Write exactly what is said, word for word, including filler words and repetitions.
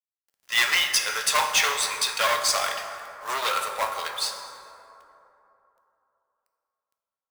The elite are the top chosen to Darkseid, ruler of Apokolips.